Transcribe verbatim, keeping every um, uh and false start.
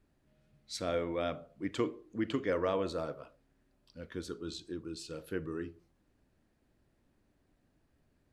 So uh, we took we took our rowers over because uh, it was it was uh, February.